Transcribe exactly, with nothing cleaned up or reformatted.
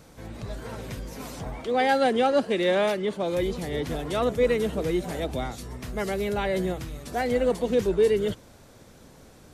有关键是你要是黑的，你说个一千也行；你要是白的，你说个一千也管，慢慢给你拉也行。但你这个不黑不白的，你。